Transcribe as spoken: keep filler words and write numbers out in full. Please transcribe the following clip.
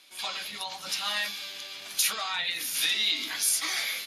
Fun of you all the time. Try Z.